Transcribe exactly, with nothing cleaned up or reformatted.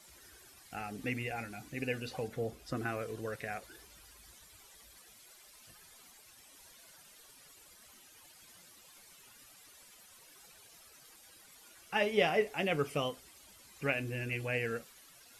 Um, maybe, I don't know, maybe they were just hopeful somehow it would work out. I, yeah, I, I never felt threatened in any way or